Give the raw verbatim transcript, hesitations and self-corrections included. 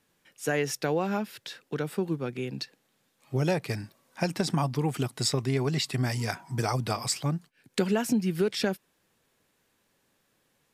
sei es dauerhaft oder vorübergehend. ولكن هل تسمح الظروف الاقتصادية والاجتماعية بالعودة أصلاً؟ Doch lassen die Wirtschaft